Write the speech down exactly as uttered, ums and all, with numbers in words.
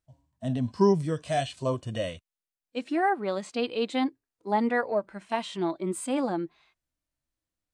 and improve your cash flow today. If you're a real estate agent, lender, or professional in Salem,